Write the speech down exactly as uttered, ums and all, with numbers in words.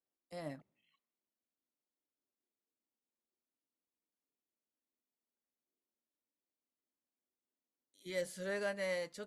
ええ、いえ、それがね、ちょっ